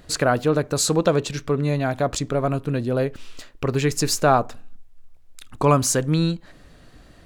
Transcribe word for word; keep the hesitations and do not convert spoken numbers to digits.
zkrátil, tak ta sobota večer už pro mě je nějaká příprava na tu neděli, protože chci vstát kolem sedmí,